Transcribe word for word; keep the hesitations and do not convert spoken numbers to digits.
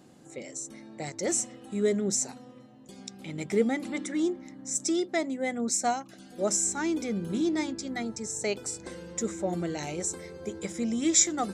phase, that is U N U S A. An agreement between STEEP and U N U S A was signed in May nineteen ninety-six to formalize the affiliation of